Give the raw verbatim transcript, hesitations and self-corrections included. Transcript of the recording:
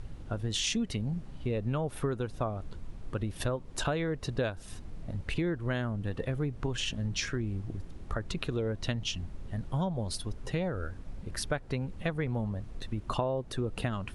Of his shooting he had no further thought, but he felt tired to death, and peered round at every bush and tree with particular attention, and almost with terror, expecting every moment to be called to account